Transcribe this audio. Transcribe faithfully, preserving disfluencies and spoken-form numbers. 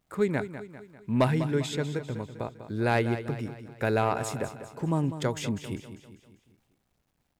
ꯑꯩꯈꯣꯏꯅ ꯃꯍꯩꯂꯣꯏꯁꯪꯗ ꯇꯝꯃꯛꯄ ꯂꯥꯏ ꯌꯦꯛꯄꯒꯤ ꯀꯂꯥ ꯑꯁꯤꯗ ꯈꯨꯃꯥꯡ ꯆꯥꯎꯁꯤꯟꯈꯤ꯫